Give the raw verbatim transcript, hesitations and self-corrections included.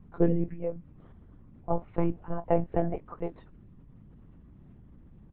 equilibrium of vapor over liquid.